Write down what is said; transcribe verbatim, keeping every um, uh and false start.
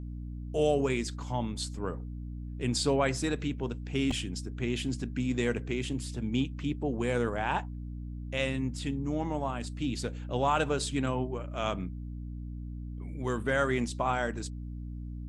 always comes through. And so I say to people, the patience, the patience to be there, the patience to meet people where they're at, and to normalize peace. A, a lot of us, you know, um, we're very inspired as